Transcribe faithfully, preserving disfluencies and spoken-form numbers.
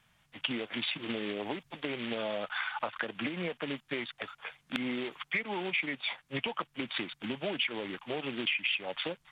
такие агрессивные выпады, оскорбления полицейских. И в первую очередь не только полицейский, любой человек может защищаться.